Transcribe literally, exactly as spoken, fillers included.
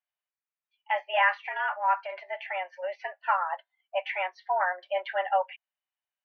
As the astronaut walked into the translucent pod, it transformed into an opaque